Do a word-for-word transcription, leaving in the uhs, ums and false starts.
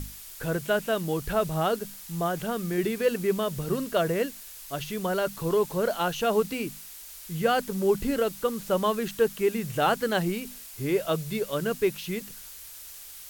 खर्चाचा मोठा भाग माझा मेडीवेल विमा भरून काढेल अशी मला खरोखर आशा होती. यात मोठी रक्कम समाविष्ट केली जात नाही हे अगदी अनपेक्षित